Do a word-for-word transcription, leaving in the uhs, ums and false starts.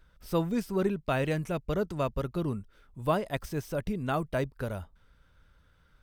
सव्हीस वरील पायऱ्यांचा परत वापर करून वाय ॲक्सेससाठी नाव टाइप करा.